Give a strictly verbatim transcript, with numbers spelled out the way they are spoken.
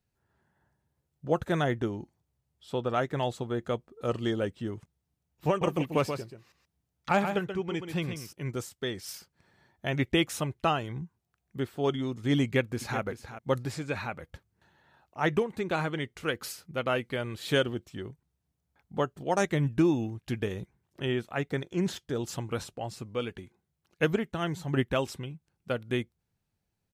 What can I do so that I can also wake up early like you? Wonderful, Wonderful question. question. I have, I have done, done too many, many things, things in this space, and it takes some time before you really get this, get habit. this habit. But this is a habit. I don't think I have any tricks that I can share with you. But what I can do today is I can instill some responsibility. Every time somebody tells me that they